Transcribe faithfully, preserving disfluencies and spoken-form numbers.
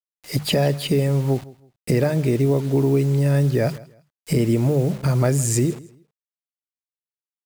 ekya kyenvu era ng'eri waggulu w'ennyanja erimu amazzi